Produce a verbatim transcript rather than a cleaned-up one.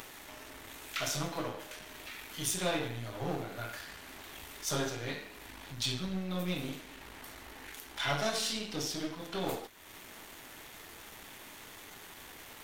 その頃イスラエルには王がなく、それぞれ自分の目に正しいとすることを